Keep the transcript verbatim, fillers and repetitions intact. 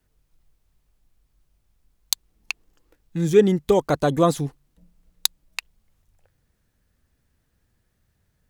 Nzue nin to kata juang su.